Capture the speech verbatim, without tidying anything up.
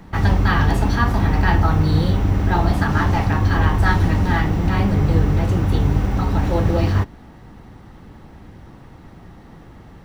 ต่างๆและสภาพสถานการณ์ตอนนี้เราไม่สามารถแบกรับภาระจ้างพนักงานได้เหมือนเดิมได้จริงๆต้องขอโทษด้วยค่ะ